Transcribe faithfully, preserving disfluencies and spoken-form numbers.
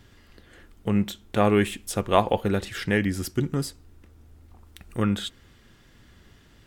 Und dadurch zerbrach auch relativ schnell dieses Bündnis. Und